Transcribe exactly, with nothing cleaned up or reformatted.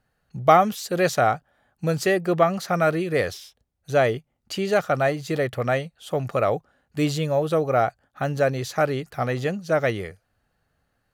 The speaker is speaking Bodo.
बाम्प्स रेसा मोनसे गोबां-सानारि रेस जाय थिजाखानाय जिरायथ'नाय समफोराव दैजिङाव जावग्रा हानजानि सारि थानायजों जागायो।